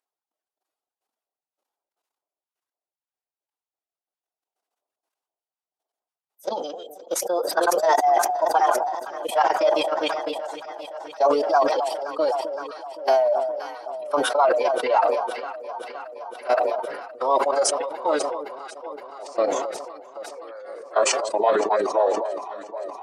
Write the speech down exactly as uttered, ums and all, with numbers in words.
Sim, isso que os canais já até é o ideal das coisas. Vamos falar de ideal. Não acontece muita coisa. Acho que os salários mais altos